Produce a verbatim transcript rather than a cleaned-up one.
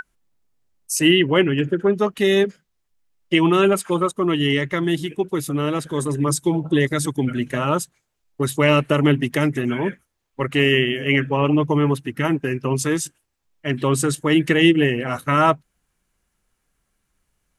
Sí, bueno, yo te cuento que, que una de las cosas cuando llegué acá a México, pues una de las cosas más complejas o complicadas, pues fue adaptarme al picante, ¿no? Porque en Ecuador no comemos picante, entonces, entonces fue increíble. Ajá,